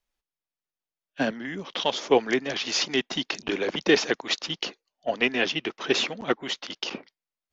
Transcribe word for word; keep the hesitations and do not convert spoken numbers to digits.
Un mur transforme l'énergie cinétique de la vitesse acoustique en énergie de pression acoustique.